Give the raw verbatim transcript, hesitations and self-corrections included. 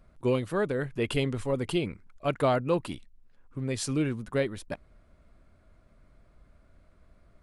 Going further, they came before the king, Utgard Loki, whom they saluted with great respect.